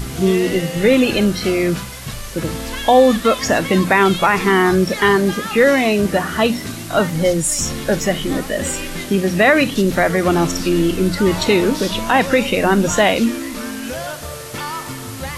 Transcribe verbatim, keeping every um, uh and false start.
He is really into sort of old books that have been bound by hand, and during the height of his obsession with this, he was very keen for everyone else to be into it too, which I appreciate, I'm the same.